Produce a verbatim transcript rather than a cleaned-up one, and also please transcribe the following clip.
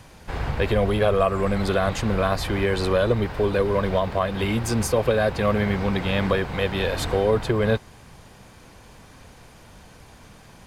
Like, you know, we've had a lot of run-ins with Antrim in the last few years as well, and we pulled out with only one point leads and stuff like that, you know what I mean? We won the game by maybe a score or two in it.